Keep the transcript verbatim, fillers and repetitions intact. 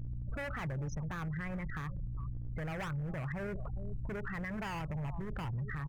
ครู่ค่ะเดี๋ยวดิฉันตามให้นะคะเดี๋ยวระหว่างนี้เดี๋ยวให้คุณลูกค้านั่งรอตรงล็อบบี้ก่อนนะคะ